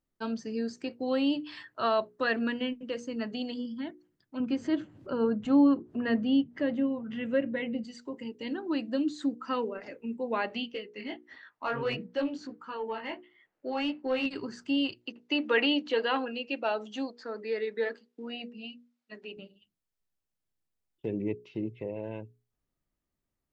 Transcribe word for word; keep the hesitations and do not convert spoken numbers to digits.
एकदम सही। उसके कोई परमानेंट ऐसे नदी नहीं है। उनके सिर्फ अ, जो नदी का जो रिवर बेड जिसको कहते हैं ना, वो एकदम सूखा हुआ है, उनको वादी कहते हैं। और वो हम्म। एकदम सूखा हुआ है। कोई कोई उसकी इतनी बड़ी जगह होने के बावजूद सऊदी अरेबिया की कोई भी नदी नहीं है। चलिए ठीक है।